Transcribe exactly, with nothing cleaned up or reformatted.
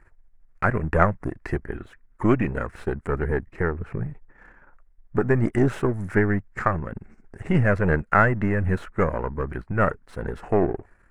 "I don't doubt that Tip is good enough," said Featherhead carelessly. "But then he is so very common. He hasn't an idea in his skull above his nuts and his hole."